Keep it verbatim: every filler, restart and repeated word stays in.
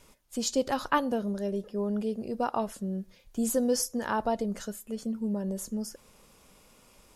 Sie steht auch anderen Religionen gegenüber offen, diese müssten aber dem christlichen Humanismus